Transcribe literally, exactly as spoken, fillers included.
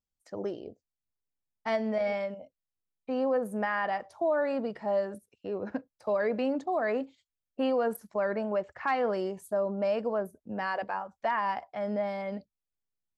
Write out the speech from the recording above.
to leave. And then she was mad at Tori because he, Tori being Tori, he was flirting with Kylie. So Meg was mad about that. And then